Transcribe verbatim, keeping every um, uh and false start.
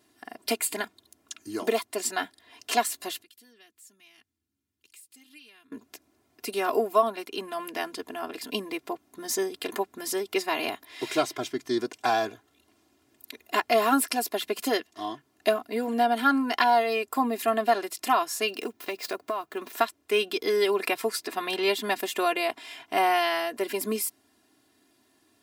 texterna, ja. berättelserna, klassperspektivet som är extremt, tycker jag, ovanligt inom den typen av liksom indie-popmusik eller popmusik i Sverige. Och klassperspektivet är? Är hans klassperspektiv? Ja. Ja, jo, nej, men han är, kom ifrån en väldigt trasig uppväxt och bakgrund, fattig i olika fosterfamiljer som jag förstår det, eh, där det finns miss